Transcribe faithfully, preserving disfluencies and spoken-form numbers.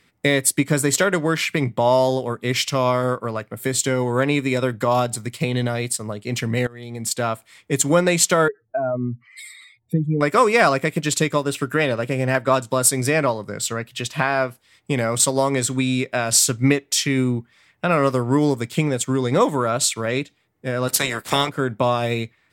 It's because they started worshiping Baal or Ishtar or like Mephisto or any of the other gods of the Canaanites and like intermarrying and stuff. It's when they start um, thinking like, oh yeah, like I could just take all this for granted. Like I can have God's blessings and all of this, or I could just have, you know, so long as we uh, submit to, I don't know, the rule of the king that's ruling over us, right? Uh, let's say you're conquered by